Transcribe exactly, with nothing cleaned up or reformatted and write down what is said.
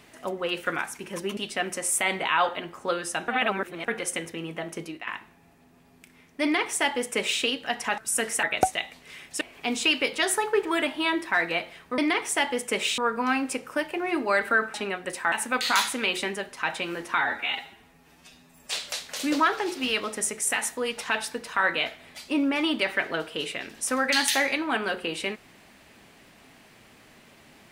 away from us because we teach them to send out and close something. For distance, we need them to do that. The next step is to shape a touch success target stick. So, and shape it just like we would a hand target. The next step is to, we're going to click and reward for touching of the target. Passive approximations of touching the target. We want them to be able to successfully touch the target in many different locations. So we're gonna start in one location.